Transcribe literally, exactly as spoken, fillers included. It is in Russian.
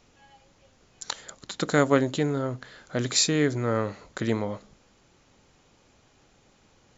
кто такая валентина алексеевна климова